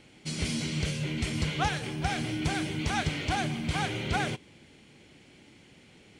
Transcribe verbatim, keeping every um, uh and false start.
Hey, hey, hey, hey, hey, hey, hey.